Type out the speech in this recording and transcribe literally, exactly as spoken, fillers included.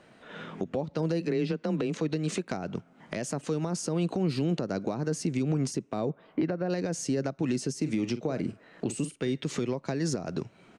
O portão da igreja também foi danificado. Essa foi uma ação em conjunta da Guarda Civil Municipal e da Delegacia da Polícia Civil de Coari. O suspeito foi localizado.